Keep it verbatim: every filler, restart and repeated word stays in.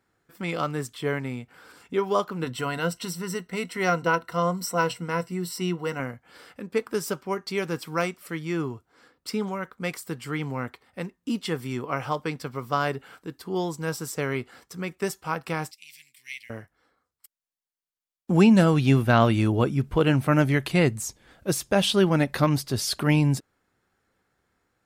with me on this journey. You're welcome to join us. Just visit patreon.com slash Matthew C. Winner and pick the support tier that's right for you. Teamwork makes the dream work, and each of you are helping to provide the tools necessary to make this podcast even greater. We know you value what you put in front of your kids, especially when it comes to screens